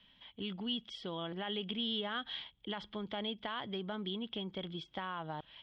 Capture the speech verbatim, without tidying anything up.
il guizzo, l'allegria, la spontaneità dei bambini che intervistava.